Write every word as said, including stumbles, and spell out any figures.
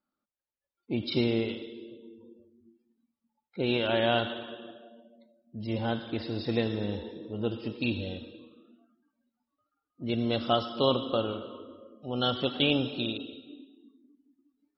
पीछे कई आयात जिहाद के सिलसिले में गुजर चुकी है, जिनमें ख़ास तौर पर मुनाफिकीन की